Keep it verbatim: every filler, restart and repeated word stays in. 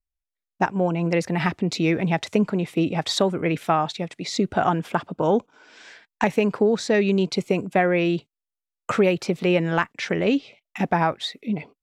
that morning that is going to happen to you, and you have to think on your feet, you have to solve it really fast, you have to be super unflappable. I think also you need to think very creatively and laterally about, you know,